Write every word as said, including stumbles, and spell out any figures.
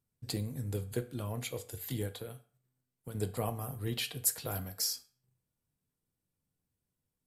sitting in the V I P lounge of the theatre when the drama reached its climax.